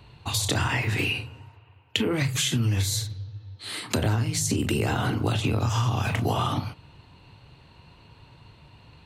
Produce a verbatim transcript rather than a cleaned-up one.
Lost Ivy, directionless, but I see beyond what your heart wants.